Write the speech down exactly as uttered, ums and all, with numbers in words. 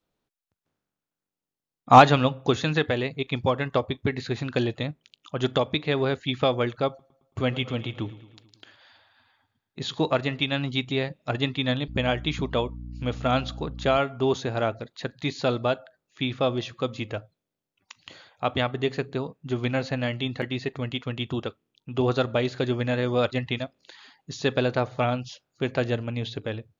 आज हम लोग क्वेश्चन से पहले एक इम्पॉर्टेंट टॉपिक पे डिस्कशन कर लेते हैं और जो टॉपिक है वो है FIFA world cup twenty twenty two. इसको अर्जेंटीना ने जीत लिया है। अर्जेंटीना ने पेनाल्टी शूटआउट में फ्रांस को चार दो से हराकर छत्तीस साल बाद फीफा विश्व कप जीता। आप यहाँ पे देख सकते हो जो विनर्स है नाइनटीन थर्टी से ट्वेंटी ट्वेंटी टू तक। दो हज़ार बाईस का जो विनर है वो अर्जेंटीना, इससे पहले था फ्रांस, फिर था जर्मनी उससे पहले।